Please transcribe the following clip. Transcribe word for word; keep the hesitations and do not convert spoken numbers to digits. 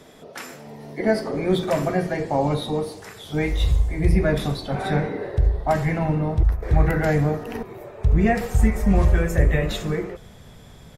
It has used components like power source, switch, P V C pipes of structure, Arduino Uno, motor driver. We have six motors attached to it.